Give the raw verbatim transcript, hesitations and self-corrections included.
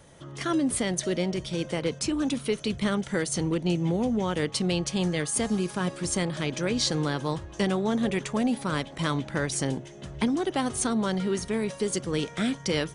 Common sense would indicate that a two hundred fifty pound person would need more water to maintain their seventy-five percent hydration level than a one hundred twenty-five pound person. And what about someone who is very physically active